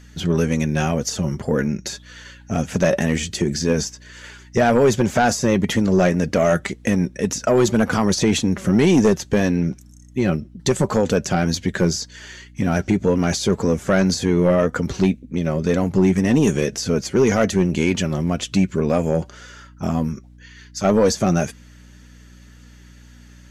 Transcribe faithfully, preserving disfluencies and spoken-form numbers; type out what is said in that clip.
as we're living in now, it's so important uh, for that energy to exist. Yeah, I've always been fascinated between the light and the dark, and it's always been a conversation for me that's been, you know, difficult at times because, you know, I have people in my circle of friends who are complete, you know, they don't believe in any of it. So it's really hard to engage on a much deeper level. Um, so I've always found that